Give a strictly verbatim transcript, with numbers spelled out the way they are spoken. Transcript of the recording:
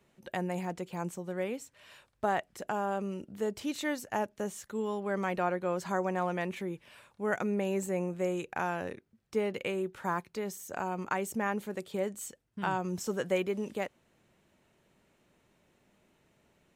and they had to cancel the race. But um, the teachers at the school where my daughter goes, Harwin Elementary, were amazing. They uh, did a practice um, Iceman for the kids hmm. um, so that they didn't get